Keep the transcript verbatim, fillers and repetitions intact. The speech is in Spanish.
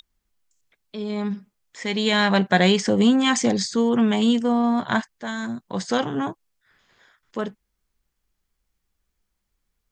Eh, Sería Valparaíso, Viña, hacia el sur me he ido hasta Osorno, Puer-